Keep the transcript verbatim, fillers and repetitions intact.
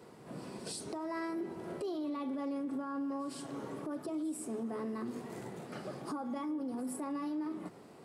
S talán tényleg velünk van most, hogyha hiszünk benne. Ha behunyom szemeimet,